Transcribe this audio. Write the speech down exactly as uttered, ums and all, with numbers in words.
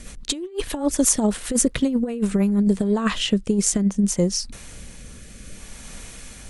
Julie felt herself physically wavering under the lash of these sentences.